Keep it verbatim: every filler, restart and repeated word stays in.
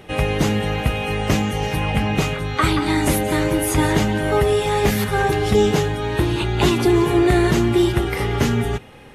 Una stanza buia e fogli ed una piccola